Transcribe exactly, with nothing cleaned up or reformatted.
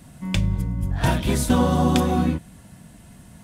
Aquí estoy.